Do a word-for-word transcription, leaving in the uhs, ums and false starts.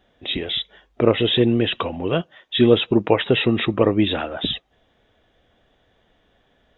però se sent més còmode si les propostes són supervisades.